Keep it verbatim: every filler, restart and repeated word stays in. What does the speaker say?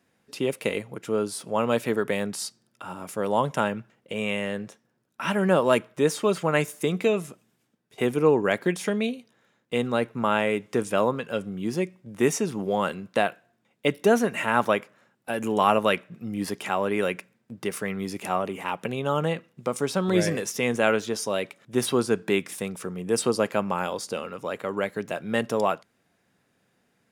T F K, which was one of my favorite bands uh, for a long time. And I don't know, like this was when I think of pivotal records for me in like my development of music. This is one that it doesn't have like a lot of like musicality, like differing musicality happening on it. But for some reason right. it stands out as just like, this was a big thing for me. This was like a milestone of like a record that meant a lot.